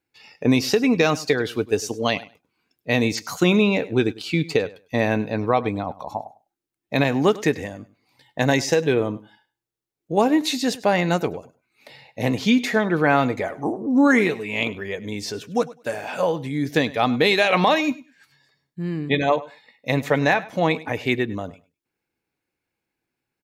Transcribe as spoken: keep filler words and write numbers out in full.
And he's sitting downstairs with this lamp, and he's cleaning it with a Q-tip and, and rubbing alcohol. And I looked at him, and I said to him, why didn't you just buy another one? And he turned around and got really angry at me. He says, what the hell do you think? I'm made out of money? Hmm. You know? And from that point, I hated money.